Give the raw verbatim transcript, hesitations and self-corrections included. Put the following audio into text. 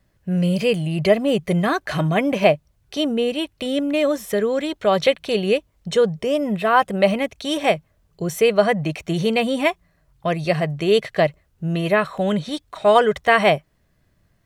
मेरे लीडर में इतना घमंड है कि मेरी टीम ने उस ज़रूरी प्रोजेक्ट के लिए जो दिन रात मेहनत की है, उसे वह दिखती ही नहीं है और यह देख कर मेरा ख़ून ही खौल उठता है।